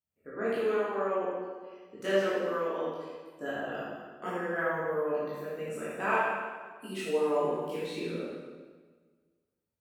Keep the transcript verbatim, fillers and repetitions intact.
irregular world, the desert world, the underground world, and different things like that. Each world gives you